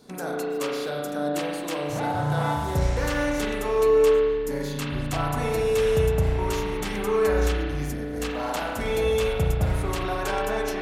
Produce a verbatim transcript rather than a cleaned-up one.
Nah, first shot, I dance one side. There she goes, there she goes, my queen. Oh, she be royal, she deserve it, my queen. I'm so glad I met you,